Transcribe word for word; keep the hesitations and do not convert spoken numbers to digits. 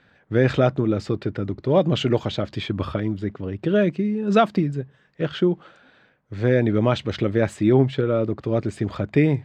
והחלטנו לעשות את הדוקטורט, מה שלא חשבתי שבחיים זה כבר יקרה, כי עזבתי את זה איכשהו, ואני ממש בשלבי הסיום של הדוקטורט לשמחתי,